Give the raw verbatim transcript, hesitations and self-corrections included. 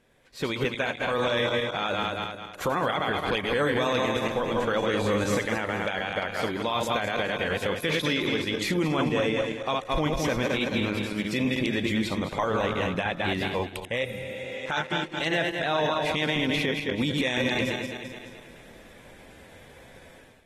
So we hit that parlay. Uh, Toronto Raptors played very well against the Portland Trailblazers in the second half and back-to-back, so we lost that bet there. So officially, it was a two in one day, up zero point seven eight units. We didn't pay the juice on the parlay, and that is okay. Happy N F L Championship weekend.